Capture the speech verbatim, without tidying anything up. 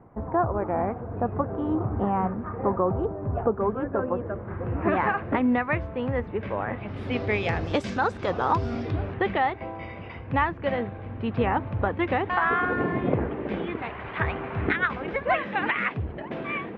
Jessica ordered tteokbokki and bulgogi. Yeah. Bulgogi, bulgogi tteokbokki. Yeah, I've never seen this before. It's super yummy. It smells good though. Mm-hmm. They're good. Not as good as D T F, but they're good. Bye. See you next time. Ow, this is like fast.